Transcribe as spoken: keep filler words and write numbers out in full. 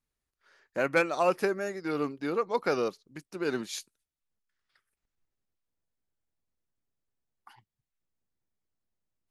Yani ben A T M'ye gidiyorum diyorum, o kadar. Bitti benim için.